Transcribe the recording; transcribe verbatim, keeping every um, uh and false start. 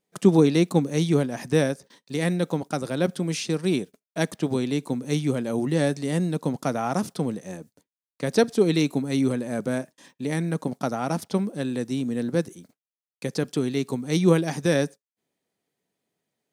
أكتب إليكم أيها الأحداث لأنكم قد غلبتم الشرير. أكتب إليكم أيها الأولاد لأنكم قد عرفتم الآب. كتبت إليكم أيها الآباء لأنكم قد عرفتم الذي من البدء. كتبت إليكم أيها الأحداث